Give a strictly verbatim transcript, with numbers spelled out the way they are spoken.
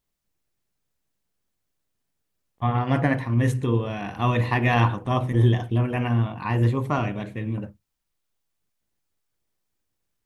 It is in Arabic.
أنا عامة اتحمست، وأول حاجة أحطها في الأفلام اللي أنا عايز أشوفها هيبقى الفيلم ده.